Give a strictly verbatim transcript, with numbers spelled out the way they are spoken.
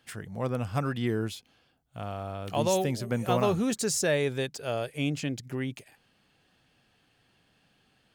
tree. More than one hundred years, uh, these although, things have been going although on. Although who's to say that uh, ancient Greek